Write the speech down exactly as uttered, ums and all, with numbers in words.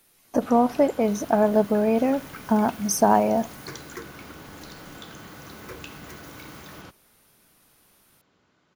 The Prophet is our liberator, our Messiah.